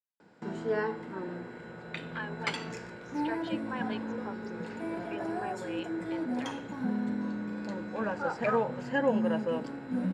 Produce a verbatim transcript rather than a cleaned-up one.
Yeah. I went, stretching my legs clumsily, feeling my way in the dark. 올라서 새로 새로운 거라서.